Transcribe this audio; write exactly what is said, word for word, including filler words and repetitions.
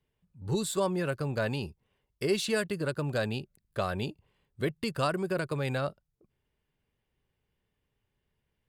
భూస్వామ్య రకంగాని, ఏషియాటిక్ రకంగాని కాని వెట్టి కార్మిక రకమైన.